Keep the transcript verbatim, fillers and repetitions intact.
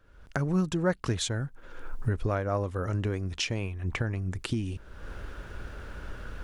"I will directly, sir," replied Oliver, undoing the chain and turning the key.